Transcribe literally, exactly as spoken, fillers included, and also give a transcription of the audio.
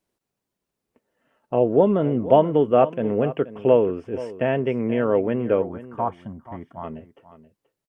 A woman bundled up in winter clothes is standing near a window with caution tape on it.